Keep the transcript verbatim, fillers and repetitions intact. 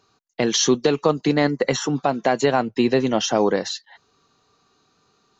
El sud del continent és un pantà gegantí de dinosaures.